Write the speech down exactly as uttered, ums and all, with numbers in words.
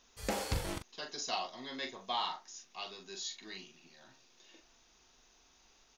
Check this out. I'm going to make a box out of this screen here.